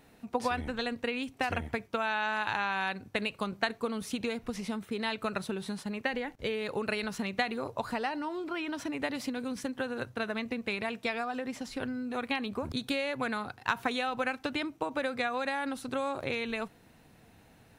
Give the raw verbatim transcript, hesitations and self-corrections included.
un poco sí. antes de la entrevista sí. respecto a, a tener, contar con un sitio de disposición final con resolución sanitaria, eh, un relleno sanitario, ojalá no un relleno sanitario, sino que un centro de tratamiento integral que haga valorización de orgánico y que, bueno, ha fallado por harto tiempo, pero que ahora nosotros eh, le